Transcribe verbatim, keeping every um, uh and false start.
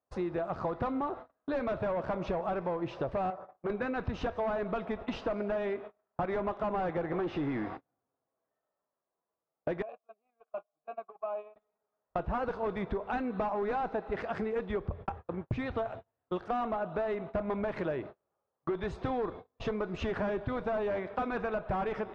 سيدة أخو تمه لمتى وخمسة وأربعة واشتفى من دنة الشقوائم بلكت اشتا من هاي هريو مقامها قرق من شهيوي قالت لي قد دنا قباية قد هذا خوديتو أن بعوياتك أخني أديو مشيطة القامة باي تم مخلي قدستور شمت مشي خايتوثا يا قمث لبتاريخ